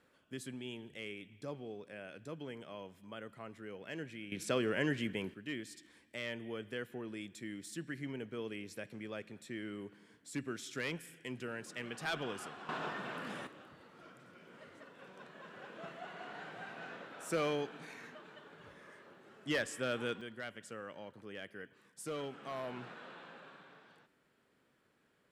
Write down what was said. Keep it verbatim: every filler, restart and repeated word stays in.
This would mean a double, uh, doubling of mitochondrial energy, cellular energy being produced, and would therefore lead to superhuman abilities that can be likened to super strength, endurance, and metabolism. So, yes, the, the, the graphics are all completely accurate. So, um,